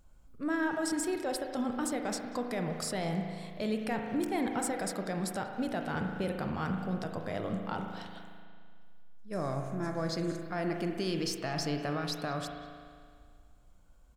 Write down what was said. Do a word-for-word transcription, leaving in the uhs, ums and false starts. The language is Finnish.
Mä voisin siirtyä sitten tuohon asiakaskokemukseen. Eli miten asiakaskokemusta mitataan Pirkanmaan kuntakokeilun alueella? Joo, mä voisin ainakin tiivistää siitä vastausta